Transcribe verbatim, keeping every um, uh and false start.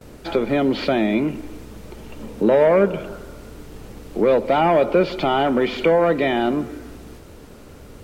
Of him saying, Lord, wilt thou at this time restore again